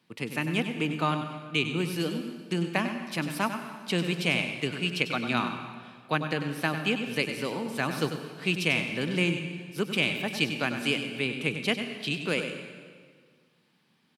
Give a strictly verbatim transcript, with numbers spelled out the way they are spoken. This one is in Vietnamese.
một thời gian nhất bên con để nuôi dưỡng, tương tác, chăm sóc, chơi với trẻ từ khi trẻ còn nhỏ. Quan tâm giao tiếp, dạy dỗ, giáo dục khi trẻ lớn lên, giúp trẻ phát triển toàn diện về thể chất, trí tuệ.